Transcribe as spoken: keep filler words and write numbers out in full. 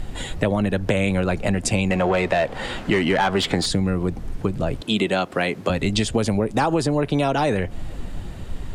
that wanted to bang or like entertain in a way that your your average consumer would would like eat it up, right? But it just wasn't work. That wasn't working out either.